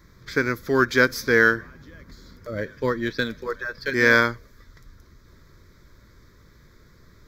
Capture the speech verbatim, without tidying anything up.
Sending four jets there. All right, four. You're sending four jets. Yeah.